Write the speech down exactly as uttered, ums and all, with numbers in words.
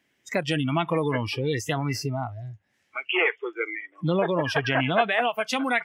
Scargianino, manco lo conosce, stiamo messi male. Eh. Ma chi è poi Giannino? Non lo conosce Giannino, vabbè, allora facciamo una